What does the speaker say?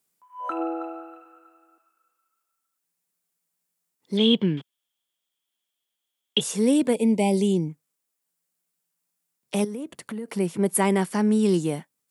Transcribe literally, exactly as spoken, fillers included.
Leben. Ich lebe in Berlin. Er lebt glücklich mit seiner Familie.